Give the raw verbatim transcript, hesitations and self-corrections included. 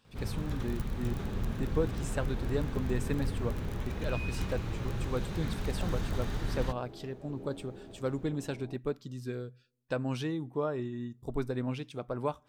Des, des, des potes qui servent de T D M comme des S M S, tu vois. Et alors que si tu, tu vois toutes les notifications, bah, tu vas plus savoir à qui répondre ou quoi. Tu, vois, tu vas louper le message de tes potes qui disent euh, t'as mangé ou quoi et ils te proposent d'aller manger, tu vas pas le voir.